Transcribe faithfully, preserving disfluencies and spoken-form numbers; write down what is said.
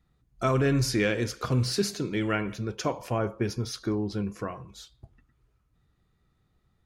Audencia is consistently ranked in the top five business schools in France.